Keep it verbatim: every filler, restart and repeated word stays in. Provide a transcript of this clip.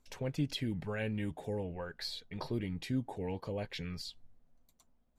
twenty-two brand new choral works, including two choral collections.